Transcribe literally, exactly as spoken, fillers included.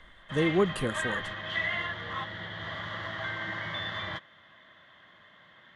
they would care for it.